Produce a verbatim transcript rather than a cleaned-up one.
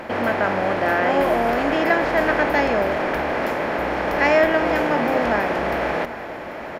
Mata mo dahil. Oo, hindi lang siya nakatayo. Ayaw lang niyang mabuhay.